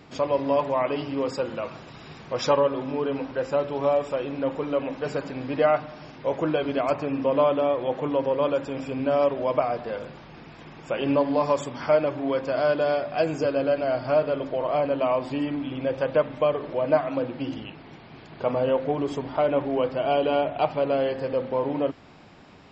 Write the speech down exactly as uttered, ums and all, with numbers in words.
صلى الله عليه وسلم وشر الأمور محدثاتها فإن كل محدثة بدعة وكل بدعة ضلالة وكل ضلالة في النار. وبعد، فإن الله سبحانه وتعالى أنزل لنا هذا القرآن العظيم لنتدبر ونعمل به، كما يقول سبحانه وتعالى: أفلا يتدبرون